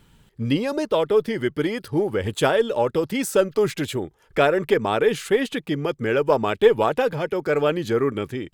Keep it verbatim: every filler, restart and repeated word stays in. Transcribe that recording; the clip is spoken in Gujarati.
નિયમિત ઓટોથી વિપરીત, હું વહેંચાયેલ ઓટોથી સંતુષ્ટ છું કારણ કે મારે શ્રેષ્ઠ કિંમત મેળવવા માટે વાટાઘાટો કરવાની જરૂર નથી.